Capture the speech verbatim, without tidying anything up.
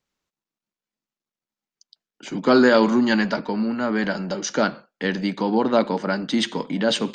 Sukaldea Urruñan eta komuna beran dauzkan Erdikobordako Frantzisko irazokiak